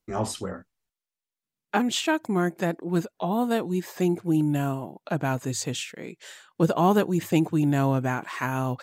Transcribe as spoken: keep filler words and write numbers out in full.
elsewhere. I'm struck, Mark, that with all that we think we know about this history, with all that we think we know about how